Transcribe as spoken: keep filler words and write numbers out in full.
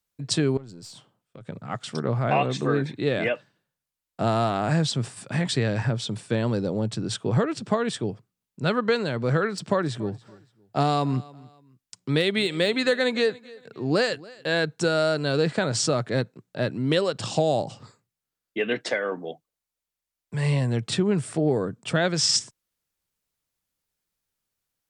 to what is this? Fucking Oxford, Ohio, Oxford. I believe. Yeah. Yep. Uh, I have some. Actually, I have some family that went to the school. Heard it's a party school. Never been there, but heard it's a party school. Um, maybe maybe they're gonna get lit at. Uh, no, they kind of suck at at Millet Hall. Yeah, they're terrible. Man, they're two and four. Travis.